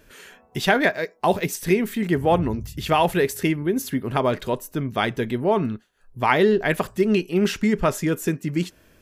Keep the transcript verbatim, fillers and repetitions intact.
Ich habe ja auch extrem viel gewonnen und ich war auf einer extremen Winstreak und habe halt trotzdem weiter gewonnen, weil einfach Dinge im Spiel passiert sind, die wichtig